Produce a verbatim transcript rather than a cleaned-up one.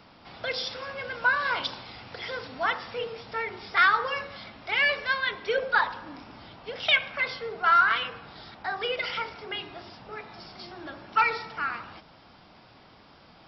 but strong in the mind. Because once things turn sour, there is no undo button. You can't press rewind. A leader has to make the smart decision the first time.